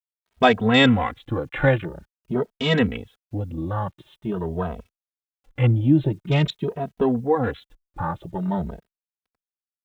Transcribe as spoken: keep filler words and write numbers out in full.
Like landmarks to a treasurer, your enemies would love to steal away and use against you at the worst possible moment.